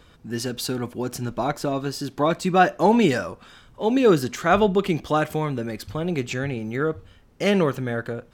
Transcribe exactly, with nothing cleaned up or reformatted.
This episode of What's in the Box Office is brought to you by Omio. Omio is a travel booking platform that makes planning a journey in Europe and North America